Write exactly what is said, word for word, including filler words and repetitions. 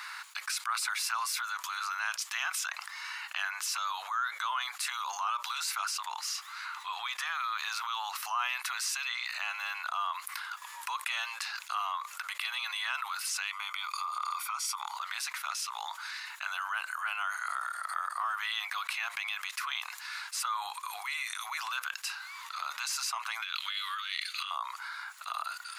express ourselves through the blues, and that's dancing. And so we're going to a lot of blues festivals. What we do is we will fly into a city and then um, bookend um, the beginning and the end with, say, maybe a, a festival, a music festival, and then rent, rent our, our, our R V and go camping in between. So we we live it. Uh, this is something that we really um, uh,